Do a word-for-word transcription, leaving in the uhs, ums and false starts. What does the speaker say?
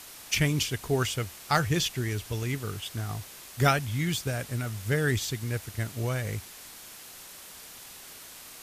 changed the course of our history as believers now. God used that in a very significant way.